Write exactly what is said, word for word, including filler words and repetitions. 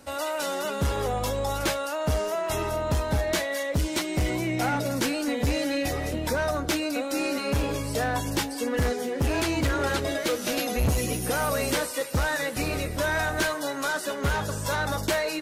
Ikaw ay nasa panaginip lang ang umasang makasama kay